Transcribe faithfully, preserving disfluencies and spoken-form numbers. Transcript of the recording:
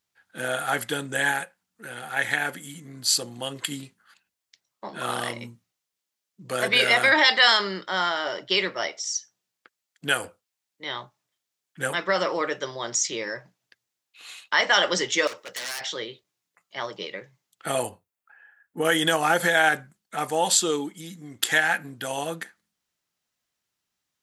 Uh, I've done that. Uh, I have eaten some monkey. Oh my. Um, but, have you uh, ever had um, uh, gator bites? No. No. No. My brother ordered them once here. I thought it was a joke, but they're actually alligator. Oh. Well, you know, I've had, I've also eaten cat and dog.